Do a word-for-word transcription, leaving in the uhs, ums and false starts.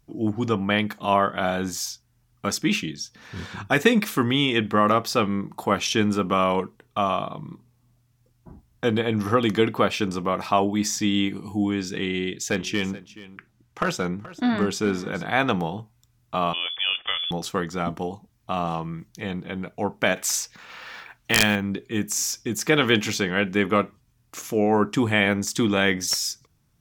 who the Menk are as a species. Mm-hmm. I think for me, it brought up some questions about, um, and, and really good questions about how we see who is a sentient person mm. versus an animal. Uh, animals, for example, um, and, and or pets. And it's it's kind of interesting, right? They've got four, two hands, two legs,